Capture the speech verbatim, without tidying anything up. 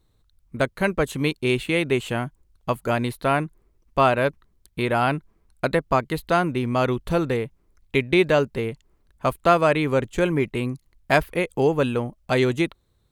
ਦੱਖਣ ਪੱਛਮੀ ਏਸ਼ੀਆਈ ਦੇਸ਼ਾਂ ਅਫ਼ਗ਼ਾਨਿਸਤਾਨ, ਭਾਰਤ, ਇਰਾਨ ਅਤੇ ਪਾਕਿਸਤਾਨ ਦੀ ਮਾਰੂਥਲ ਦੇ ਟਿੱਡੀ ਦਲ ਤੇ ਹਫ਼ਤਾਵਾਰੀ ਵਰਚੁਅਲ ਮੀਟਿੰਗ ਐੱਫ ਏ ਓ ਵੱਲੋਂ ਆਯੋਜਿਤ